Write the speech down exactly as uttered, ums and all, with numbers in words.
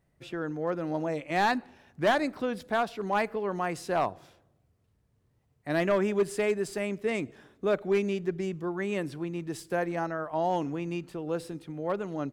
here in more than one way. And that includes Pastor Michael or myself. And I know he would say the same thing. Look, we need to be Bereans. We need to study on our own. We need to listen to more than one